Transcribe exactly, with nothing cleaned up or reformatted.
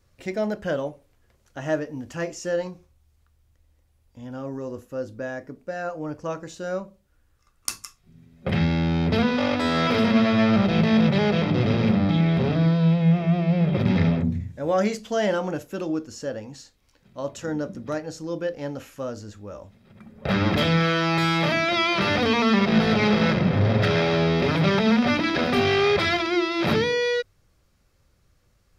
kick on the pedal. I have it in the tight setting, and I'll roll the fuzz back about one o'clock or so. And while he's playing, I'm going to fiddle with the settings. I'll turn up the brightness a little bit and the fuzz as well.